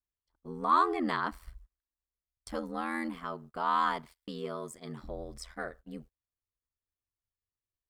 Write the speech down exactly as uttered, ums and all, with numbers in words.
long enough to learn how God feels and holds hurt. You